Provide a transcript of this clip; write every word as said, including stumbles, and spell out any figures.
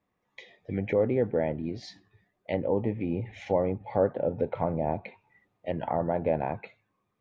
The majority are brandies, and eau-de-vie forming part of the cognac and armagnac.